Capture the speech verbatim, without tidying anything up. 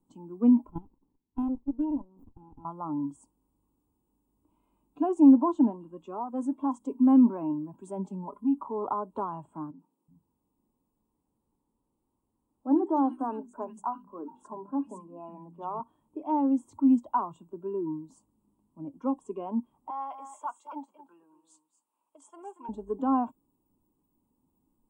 the windpipe and the balloons are our lungs. Closing the bottom end of the jar, there's a plastic membrane representing what we call our diaphragm. When the diaphragm is pressed upwards, compressing the air in the jar, the air is squeezed out of the balloons. When it drops again, air is sucked into the balloons. It's the movement of the diaphragm